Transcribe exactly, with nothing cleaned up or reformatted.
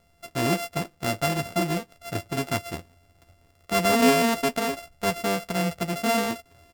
Esto tratar de estudio se explica así. Cada uno de nosotros posee características